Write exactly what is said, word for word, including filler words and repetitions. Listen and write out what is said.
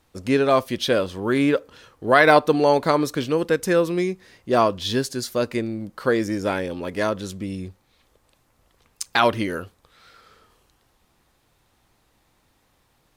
Let's get it off your chest. Read, write out them long comments, because you know what that tells me? Y'all just as fucking crazy as I am. Like, y'all just be out here.